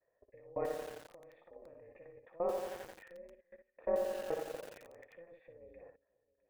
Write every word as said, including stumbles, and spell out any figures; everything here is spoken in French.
Les whites correspondent à des territoires situés très fréquents sur la classe féminine.